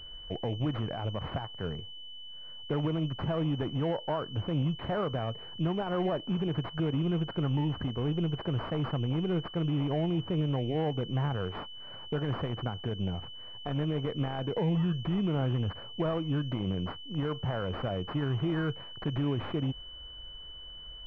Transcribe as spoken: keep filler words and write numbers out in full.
a widget out of a factory. They're willing to tell you that your art, the thing you care about, no matter what, even if it's good, even if it's going to move people, even if it's going to say something, even if it's going to be the only thing in the world that matters, they're going to say it's not good enough. And then they get mad that, oh, you're demonizing us. Well, you're demons. You're parasites. You're here to do a shitty...